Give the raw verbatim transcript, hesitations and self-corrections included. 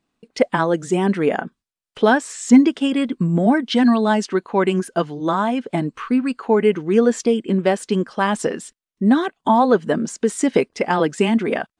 to Alexandria, plus syndicated more generalized recordings of live and pre-recorded real estate investing classes, not all of them specific to Alexandria,